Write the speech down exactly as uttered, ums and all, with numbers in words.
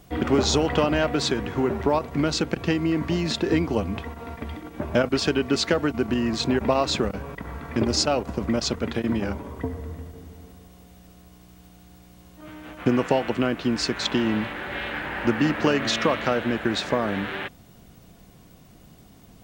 It was Zoltan Abbasid who had brought the Mesopotamian bees to England. Abbasid had discovered the bees near Basra, in the south of Mesopotamia. In the fall of nineteen sixteen, the bee plague struck Hivemaker's farm.